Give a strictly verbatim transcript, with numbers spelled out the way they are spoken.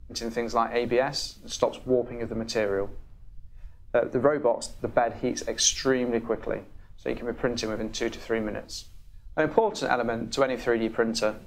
in things like A B S, and stops warping of the material. Uh, the robots, the bed heats extremely quickly, so you can be printing within two to three minutes. An important element to any three D printer